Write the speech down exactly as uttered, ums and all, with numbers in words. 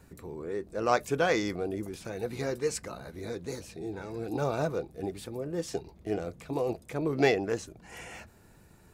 People, it, like today even, he was saying, have you heard this guy? Have you heard this? You know, no, I haven't. And he was saying, well, listen, you know, come on, come with me and listen.